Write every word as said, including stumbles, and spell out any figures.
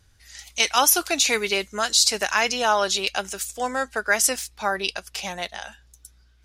It also contributed much to the ideology of the former Progressive Party of Canada.